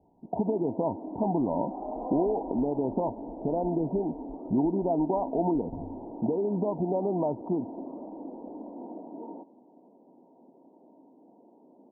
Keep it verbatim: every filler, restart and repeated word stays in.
쿠벳에서 텀블러, 오랩에서 계란 대신 요리란과 오믈렛, 내일 더 빛나는 마스크